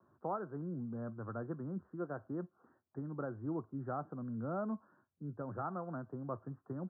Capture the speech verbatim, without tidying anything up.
histórias aí, né, na verdade é bem antiga a agá quê, tem no Brasil aqui já, se eu não me engano, então já não, né, tem bastante tempo,